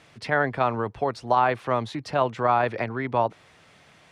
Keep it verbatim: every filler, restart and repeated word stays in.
Tarancon reports live from Sutel Drive and Ribault.